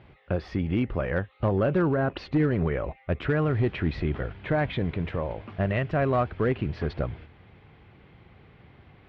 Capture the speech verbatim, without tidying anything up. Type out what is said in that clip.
a C D player, a leather-wrapped steering wheel, a trailer hitch receiver, traction control, an anti-lock braking system.